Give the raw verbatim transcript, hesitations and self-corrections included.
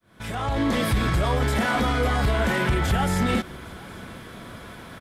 Come if you don't have a lover and you just need